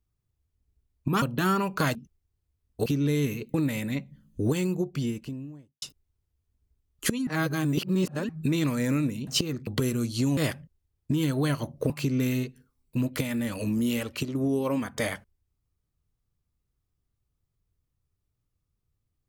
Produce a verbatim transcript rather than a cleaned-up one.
Ma dano kac ki lee unene weng gupye ki ngwec cwiny agani nino enoni cel obedo yung tek ni iweko kun ki lee mukene omyel ki lworo matek.